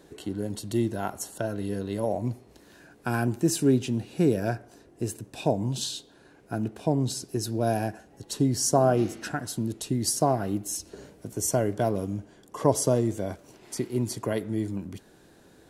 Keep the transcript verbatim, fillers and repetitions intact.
You learn to do that fairly early on. And this region here is the pons, and the pons is where the two sides, tracks from the two sides of the cerebellum cross over to integrate movement.